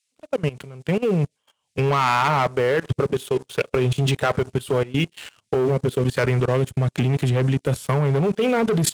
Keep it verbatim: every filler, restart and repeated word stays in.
tratamento, né? Não tem um, um A A aberto pra pessoa, pra gente indicar pra pessoa aí, ou uma pessoa viciada em droga, tipo uma clínica de reabilitação, ainda não tem nada desse